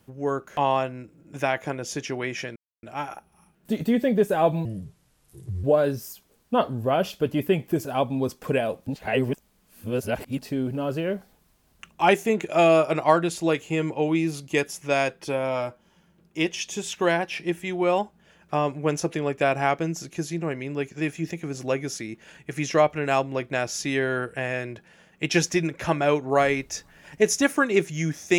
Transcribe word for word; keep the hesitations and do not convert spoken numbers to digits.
work on that kind of situation. I, do, do you think this album was not rushed, but do you think this album was put out to Nasir? I think uh, an artist like him always gets that uh, itch to scratch, if you will, um, when something like that happens. Because, you know what I mean? Like, if you think of his legacy, if he's dropping an album like Nasir and it just didn't come out right, it's different if you think